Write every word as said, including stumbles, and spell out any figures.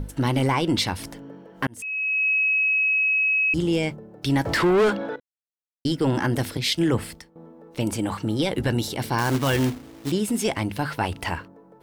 meine Leidenschaft. An Familie, die Natur, Bewegung an der frischen Luft. Wenn Sie noch mehr über mich erfahren wollen, lesen Sie einfach weiter.